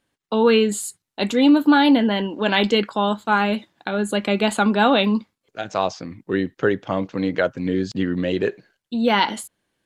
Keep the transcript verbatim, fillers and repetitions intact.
always a dream of mine. And then when I did qualify, I was like, I guess I'm going. That's awesome. Were you pretty pumped when you got the news you made it? Yes.